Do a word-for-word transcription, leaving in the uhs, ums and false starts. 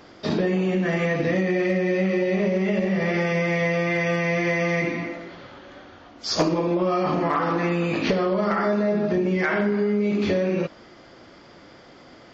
بين يديك صلى الله عليك وعلى ابن عمك